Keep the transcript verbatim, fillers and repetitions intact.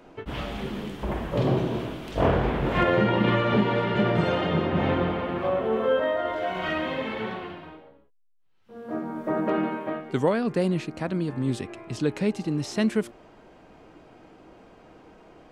The Royal Danish Academy of Music is located in the centre of